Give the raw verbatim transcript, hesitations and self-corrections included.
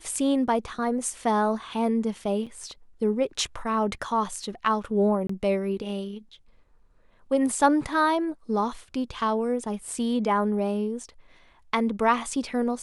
seen by time's fell hand effaced, the rich proud cost of outworn buried age. When sometime lofty towers I see down raised, and brass eternal